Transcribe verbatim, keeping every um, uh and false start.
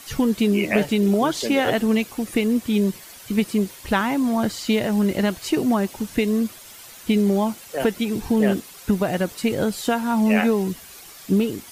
hun, din, ja, hvis din mor siger, at hun ikke kunne finde din, hvis din plejemor siger, at hun adoptivmor ikke kunne finde din mor, ja. fordi hun, ja. du var adopteret, så har hun ja. jo ment